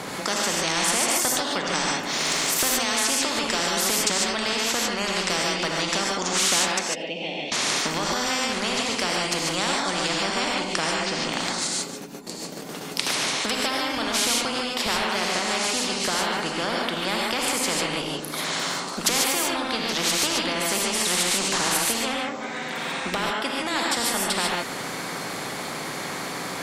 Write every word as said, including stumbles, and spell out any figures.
उनका संन्यास है सतोप्रधान। सन्यासी तो विकारों से जन्म ले फिर निर्विकारी बनने का पुरुषार्थ करते हैं। वह है निर्विकारी दुनिया और यह है विकारी दुनिया। विकारी मनुष्यों को यह ख्याल रहता है कि विकार बिगड़ दुनिया कैसे चलेगी। जैसे उनकी दृष्टि वैसे ही सृष्टि भासती है। बात कितना अच्छा समझा रहा